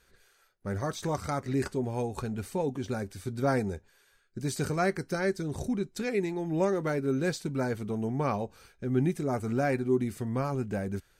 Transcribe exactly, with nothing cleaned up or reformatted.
Mijn hartslag gaat licht omhoog en de focus lijkt te verdwijnen. Het is tegelijkertijd een goede training om langer bij de les te blijven dan normaal en me niet te laten leiden door die vermalendijde